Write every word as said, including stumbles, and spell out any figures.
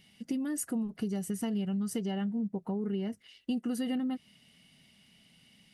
últimas como que ya se salieron, no sé, ya eran como un poco aburridas. Incluso yo no me